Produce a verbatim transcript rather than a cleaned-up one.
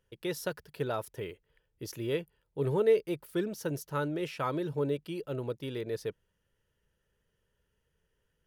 के सख्त खिलाफ थे, इसलिए उन्होंने एक फ़िल्म संस्थान में शामिल होने की अनुमति लेने से